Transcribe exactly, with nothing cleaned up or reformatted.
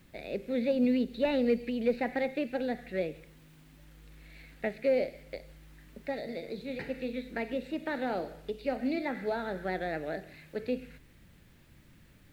euh, épouser une huitième et puis le s'apprêter pour la truc. Parce que euh, le juge qui était juste bagué, c'est pas rare. Et tu es venu la voir, à voir, à voir.